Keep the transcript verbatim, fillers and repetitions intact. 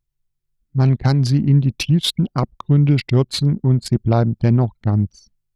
Man kann sie in die tiefsten Abgründe stürzen und sie bleiben dennoch ganz.